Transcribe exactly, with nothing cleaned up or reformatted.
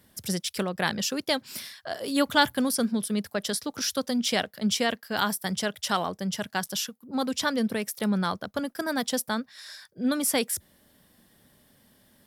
paisprezece kilograme. Și uite, eu clar că nu sunt mulțumit cu acest lucru și tot încerc. Încerc asta, încerc cealaltă, încerc asta și mă duceam dintr-o extremă în alta. Până când în acest an nu mi s-a exprimat